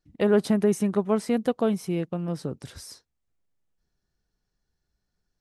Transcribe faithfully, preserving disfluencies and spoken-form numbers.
El ochenta y cinco por ciento coincide con nosotros.